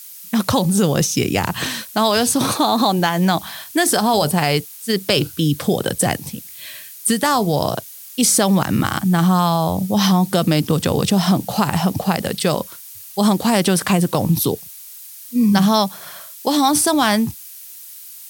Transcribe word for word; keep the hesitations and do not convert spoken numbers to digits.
要控制我血压，然后我就说好好难哦。那时候我才是被逼迫的暂停，直到我一生完嘛，然后我好像隔没多久，我就很快很快的就我很快的就是开始工作，嗯，然后我好像生完